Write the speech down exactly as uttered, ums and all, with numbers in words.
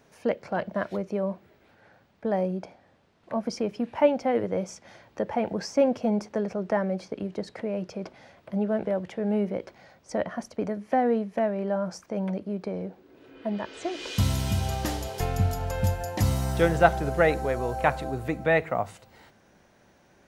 flick like that with your blade. Obviously, if you paint over this, the paint will sink into the little damage that you've just created and you won't be able to remove it. So it has to be the very, very last thing that you do. And that's it. Join us after the break where we'll catch up with Vic Bearcroft.